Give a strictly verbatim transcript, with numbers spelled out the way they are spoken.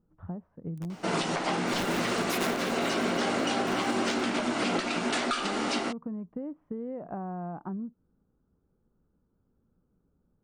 stress et donc connecté, c'est euh, un outil